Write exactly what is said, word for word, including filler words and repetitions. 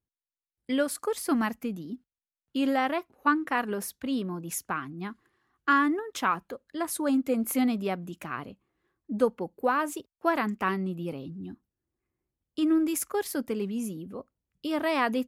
Lo scorso martedì il re Juan Carlos I di Spagna ha annunciato la sua intenzione di abdicare, dopo quasi quaranta anni di regno. In un discorso televisivo, il re ha detto